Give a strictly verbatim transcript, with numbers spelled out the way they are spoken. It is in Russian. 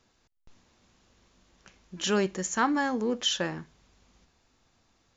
джой ты самая лучшая